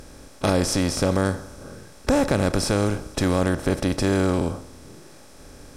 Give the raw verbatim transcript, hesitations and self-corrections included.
I See Summer. Back on episode two hundred fifty-two.